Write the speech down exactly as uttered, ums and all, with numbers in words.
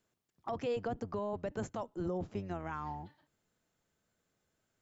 Okay, got to go. Better stop loafing around.